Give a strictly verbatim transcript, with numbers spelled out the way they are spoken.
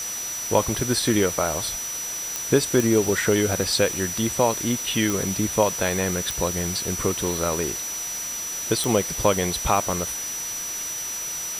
Welcome to the Studio Files. This video will show you how to set your default E Q and default dynamics plugins in Pro Tools L E. This will make the plugins pop on the